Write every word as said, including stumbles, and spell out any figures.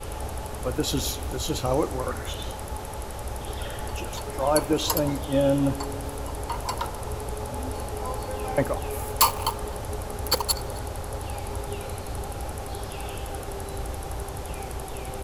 But this is, this is how it works. Just drive this thing in, and go.